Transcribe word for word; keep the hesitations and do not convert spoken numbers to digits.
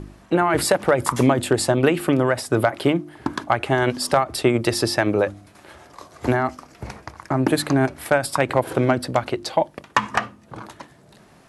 Now I've separated the motor assembly from the rest of the vacuum, I can start to disassemble it. Now I'm just going to first take off the motor bucket top